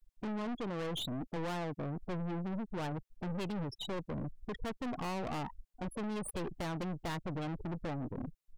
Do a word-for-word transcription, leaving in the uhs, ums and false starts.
In one generation, a wilder was using his wife and hating his children to cut them all off until the estate found him back again to the Brandons.